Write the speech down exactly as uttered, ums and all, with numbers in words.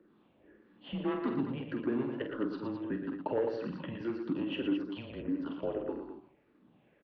He noted the need to balance enhancements with the cost increases to ensure the scheme remains affordable.